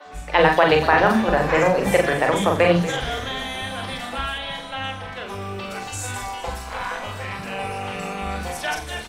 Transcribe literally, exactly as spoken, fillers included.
a la cual le pagan por hacer un, interpretar un papel.